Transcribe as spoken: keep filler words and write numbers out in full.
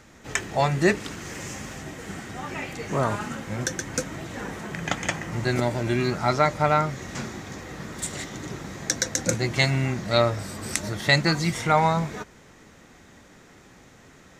On dip. Wow. Und dann noch ein bisschen Asakala. Und dann can uh, the fantasy flower.